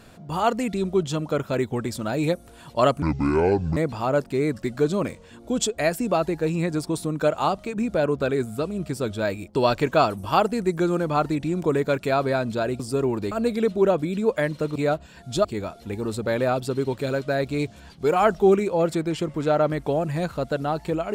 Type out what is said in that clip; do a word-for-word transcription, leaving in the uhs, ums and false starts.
भारतीय टीम को जमकर खरी खोटी सुनाई है और अपने बयान में भारत के दिग्गजों ने कुछ ऐसी बातें कही हैं जिसको सुनकर आपके भी पैरों तले जमीन खिसक जाएगी। तो आखिरकार भारतीय दिग्गजों ने भारतीय टीम को लेकर क्या बयान जारी जरूर देखने के लिए पूरा वीडियो एंड तक किया जाएगा। लेकिन उससे पहले आप सभी को क्या लगता है कि विराट कोहली और चेतेश्वर पुजारा में कौन है खतरनाक खिलाड़ी?